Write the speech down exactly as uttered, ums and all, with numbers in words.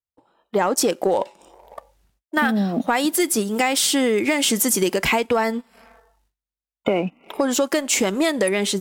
了解过。那怀疑自己应该是认识自己的一个开端，对，或者说更全面的认识